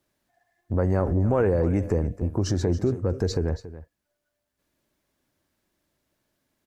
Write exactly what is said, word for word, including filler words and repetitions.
Baina umorea egiten ikusi zaitut batez ere.